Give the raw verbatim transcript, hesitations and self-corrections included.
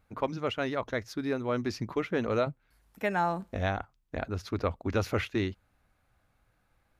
Dann kommen sie wahrscheinlich auch gleich zu dir und wollen ein bisschen kuscheln, oder? Genau. Ja, ja, das tut auch gut, das verstehe ich.